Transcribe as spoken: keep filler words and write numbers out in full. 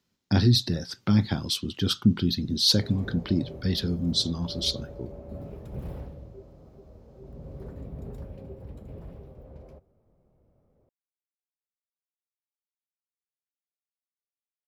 At his death, Backhaus was just completing his second complete Beethoven sonata cycle.